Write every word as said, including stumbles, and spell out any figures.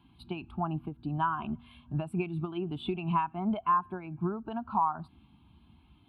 State twenty fifty-nine. Investigators believe the shooting happened after a group in a car